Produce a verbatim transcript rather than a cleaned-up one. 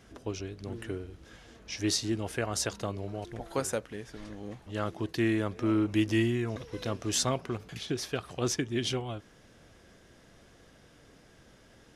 projet. Donc euh, je vais essayer d'en faire un certain nombre. Pourquoi ça plaît selon vous? Il y a un côté un peu B D, un côté un peu simple. J'espère croiser des gens.